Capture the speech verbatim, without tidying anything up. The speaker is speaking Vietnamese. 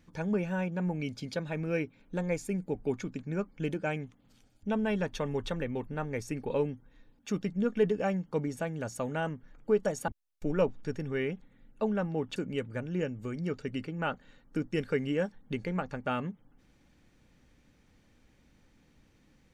Tháng mười hai năm một nghìn chín trăm hai mươi là ngày sinh của cố Chủ tịch nước Lê Đức Anh. Năm nay là tròn một trăm lẻ một năm ngày sinh của ông. Chủ tịch nước Lê Đức Anh có bí danh là Sáu Nam, quê tại xã Phú Lộc, Thừa Thiên Huế. Ông là một sự nghiệp gắn liền với nhiều thời kỳ cách mạng, từ tiền khởi nghĩa đến cách mạng tháng tám.